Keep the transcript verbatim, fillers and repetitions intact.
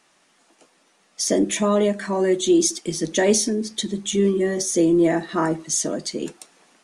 Centralia College East is adjacent to the Junior-Senior High facility.